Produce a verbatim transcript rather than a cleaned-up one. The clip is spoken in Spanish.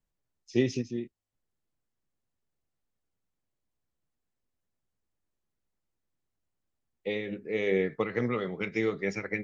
Sí, sí, sí. El, eh, por ejemplo, mi mujer te digo que es argentina.